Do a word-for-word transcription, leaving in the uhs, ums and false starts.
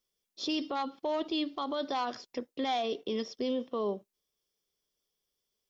She brought fourteen rubber ducks to play in the swimming pool.